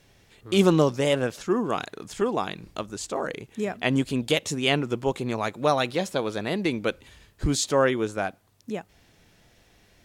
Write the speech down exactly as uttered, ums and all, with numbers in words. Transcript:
Mm. Even though they're the through, ri- through line of the story. Yeah. And you can get to the end of the book and you're like, well, I guess that was an ending, but whose story was that? Yeah.